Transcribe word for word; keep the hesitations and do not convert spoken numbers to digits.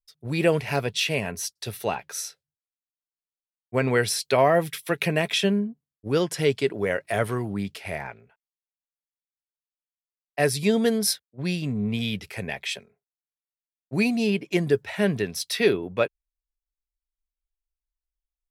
we don't have a chance to flex. When we're starved for connection, we'll take it wherever we can. As humans, we need connection. We need independence too, but